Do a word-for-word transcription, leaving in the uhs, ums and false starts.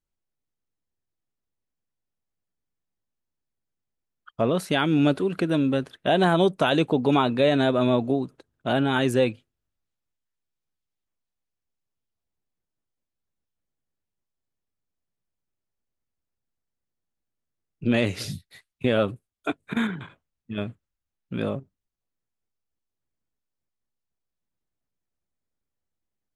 خلاص يا عم، ما تقول كده من بدري. انا هنط عليكم الجمعة الجاية، انا هبقى موجود، انا عايز اجي. ماشي. يلا. يلا. يلا.